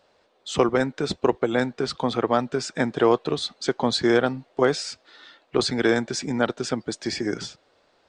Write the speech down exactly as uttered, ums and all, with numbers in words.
Solventes, propelentes, conservantes, entre otros, se consideran, pues, los ingredientes inertes en pesticidas.